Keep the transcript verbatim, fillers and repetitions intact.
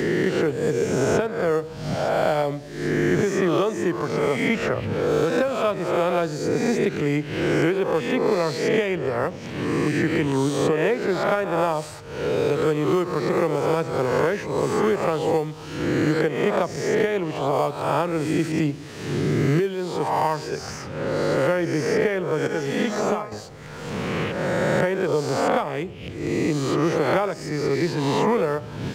center, um, you can see one C per feature. It turns out if you analyze it statistically, there is a particular scale there which you can use. So nature is kind enough that when you do a particular mathematical operation called Fourier transform, you can pick up a scale which is about one hundred fifty millions of parsecs. A very big scale, but it has a big size. Painted on the sky in the solution of galaxies, so this is its ruler.